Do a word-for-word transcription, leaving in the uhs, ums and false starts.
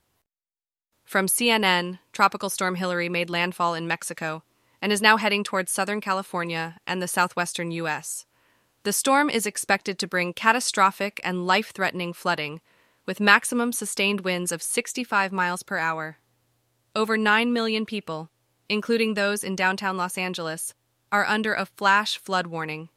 From C N N, Tropical Storm Hilary made landfall in Mexico and is now heading towards Southern California and the southwestern U S. The storm is expected to bring catastrophic and life-threatening flooding, with maximum sustained winds of sixty-five miles per hour. Over nine million people, including those in downtown Los Angeles, are under a flash flood warning.